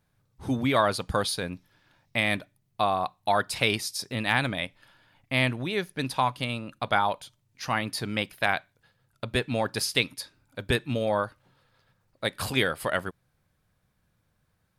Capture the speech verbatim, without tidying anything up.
who we are as a person and uh, our tastes in anime. And we have been talking about trying to make that a bit more distinct, a bit more like clear for everyone.